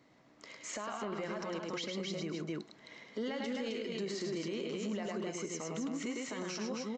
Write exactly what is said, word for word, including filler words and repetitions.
Ça, on le verra dans les prochaines vidéos. La durée de ce délai, vous la connaissez sans doute, c'est cinq jours